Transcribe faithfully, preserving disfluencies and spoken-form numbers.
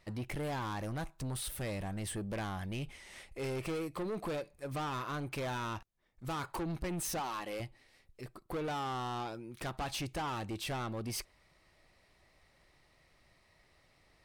di creare un'atmosfera nei suoi brani eh, che comunque va anche a va a compensare eh, quella capacità, diciamo, di